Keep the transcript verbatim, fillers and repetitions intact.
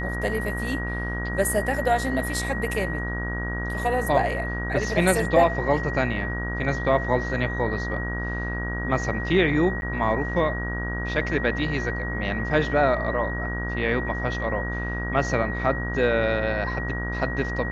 مختلفة فيه، بس هتاخده عشان مفيش حد كامل، فخلاص اه بقى يعني بس عرف في ناس بتقع الاحساس في غلطة تانية في ناس بتقع في غلطة تانية خالص بقى. مثلا في عيوب معروفة بشكل بديهي زك... يعني ما فيهاش بقى آراء بقى. في عيوب ما فيهاش آراء. مثلا حد حد حد في طب